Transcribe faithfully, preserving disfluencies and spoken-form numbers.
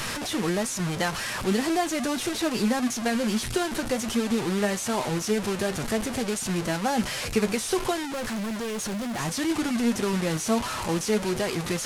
줄 몰랐습니다. 오늘 한낮에도 충청 이남 지방은 이십 도 안팎까지 기온이 올라서 어제보다 더 따뜻하겠습니다만 그 밖에 수도권과 강원도에서는 낮은 구름들이 들어오면서 어제보다 일 도에서